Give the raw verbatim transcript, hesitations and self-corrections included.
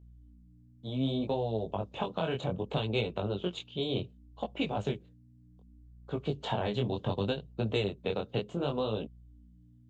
이거 맛 평가를 잘 못하는 게 나는 솔직히 커피 맛을 그렇게 잘 알진 못하거든? 근데 내가 베트남은